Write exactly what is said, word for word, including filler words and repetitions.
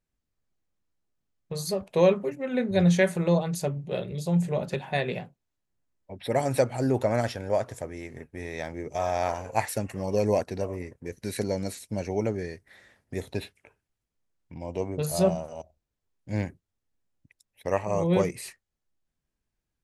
بالظبط، هو البوش بول ليج انا شايف اللي هو انسب نظام في الوقت الحالي يعني. وبصراحة نساب حله كمان عشان الوقت، فبي بي يعني بيبقى أحسن في موضوع الوقت ده، بي بيختصر لو الناس مشغولة، بي بيختصر الموضوع، بالظبط. بيبقى مم. بصراحة كويس.